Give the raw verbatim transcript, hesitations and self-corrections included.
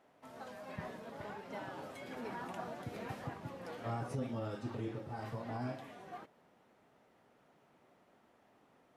và xin mời chị Bì Bật Thang có đá